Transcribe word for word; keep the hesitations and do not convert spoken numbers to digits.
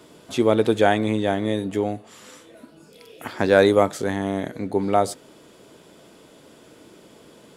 कराची वाले तो जाएंगे ही जाएंगे, जो हजारीबाग से हैं, गुमला